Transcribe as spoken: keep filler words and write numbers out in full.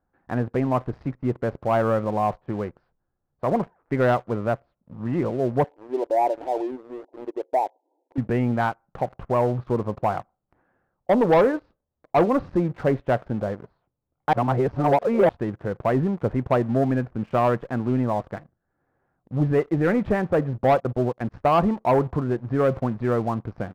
and has been like the sixtieth best player over the last two weeks. So I want to figure out whether that's real or what's real about it and how easy it is to get back to being that top twelve sort of a player. On the Warriors, I want to see Trace Jackson-Davis. I'm here saying, oh, yeah, Steve Kerr plays him because he played more minutes than Šarić and Looney last game. Was there, is there any chance they just bite the bullet and start him? I would put it at zero point zero one percent.